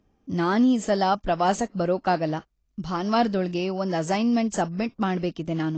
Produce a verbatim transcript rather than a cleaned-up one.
ನಾನ್ ಈ ಸಲ ಪ್ರವಾಸಕ್ ಬರೋಕ್ಕಾಗಲ್ಲ. ಭಾನ್ವಾರದೊಳ್ಗೆ ಒಂದ್ ಅಸೈನ್‌ಮೆಂಟ್ ಸಬ್ಮಿಟ್ ಮಾಡ್ಬೇಕಿದೆ ನಾನು.